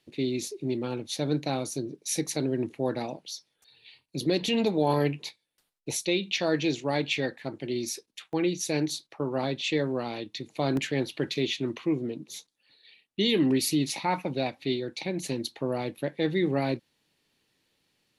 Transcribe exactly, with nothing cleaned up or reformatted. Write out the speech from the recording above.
fees in the amount of seven thousand six hundred four dollars. As mentioned in the warrant, the state charges rideshare companies twenty cents per rideshare ride to fund transportation improvements. B M receives half of that fee, or ten cents per ride, for every ride